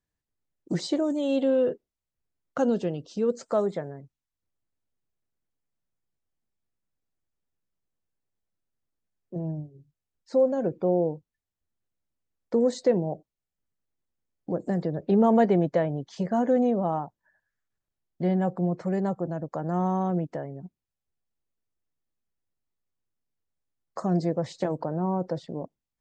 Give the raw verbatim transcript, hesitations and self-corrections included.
後ろにいる彼女に気を使うじゃない。うん。そうなると、どうしても、もうなんていうの、今までみたいに気軽には連絡も取れなくなるかな、みたいな感じがしちゃうかな、私は。